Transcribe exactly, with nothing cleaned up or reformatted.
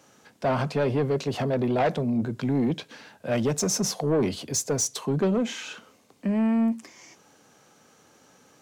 Da hat ja hier wirklich, haben ja die Leitungen geglüht. Äh, jetzt ist es ruhig. Ist das trügerisch? Mm.